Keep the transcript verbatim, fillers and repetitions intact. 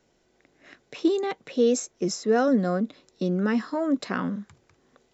Peanut Paste is well known in my hometown